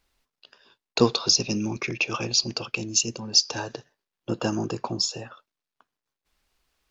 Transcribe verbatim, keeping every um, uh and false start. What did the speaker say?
D'autres événements culturels sont organisés dans le stade, notamment des concerts.